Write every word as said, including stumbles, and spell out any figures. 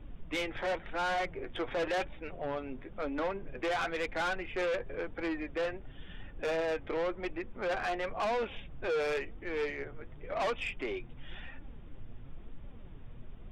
den Vertrag zu verletzen. Und, und nun der amerikanische äh, Präsident äh, droht mit einem Aus, äh, Ausstieg.